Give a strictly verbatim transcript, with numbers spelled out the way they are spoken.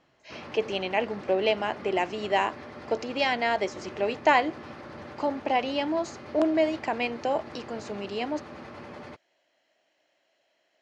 que tienen algún problema de la vida cotidiana, de su ciclo vital, compraríamos un medicamento y consumiríamos